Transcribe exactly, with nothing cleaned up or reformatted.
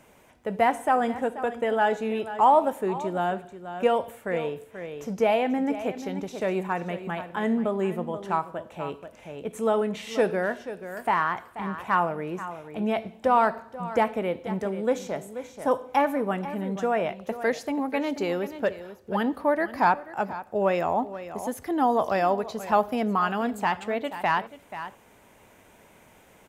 The best-selling cookbook that allows you to eat all the food you love, guilt-free. Today I'm in the kitchen to show you how to make my unbelievable chocolate cake. It's low in sugar, fat, and calories, and yet dark, decadent, and delicious, so everyone can enjoy it. The first thing we're going to do is put one quarter cup of oil. This is canola oil, which is healthy and monounsaturated fat.